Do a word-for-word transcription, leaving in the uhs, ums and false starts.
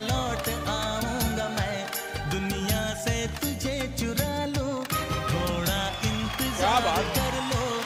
लौट आऊंगा मैं, दुनिया से तुझे चुरा लूं, थोड़ा इंतजार कर लो।